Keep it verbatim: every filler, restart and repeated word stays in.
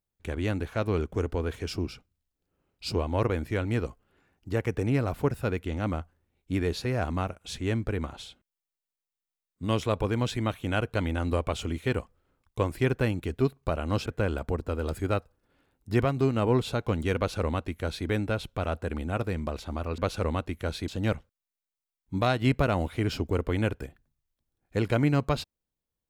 que habían dejado el cuerpo de Jesús. Su amor venció al miedo, ya que tenía la fuerza de quien ama y desea amar siempre más. Nos la podemos imaginar caminando a paso ligero, con cierta inquietud para no sentar en la puerta de la ciudad, llevando una bolsa con hierbas aromáticas y vendas para terminar de embalsamar las hierbas aromáticas y Señor. Va allí para ungir su cuerpo inerte. El camino pasa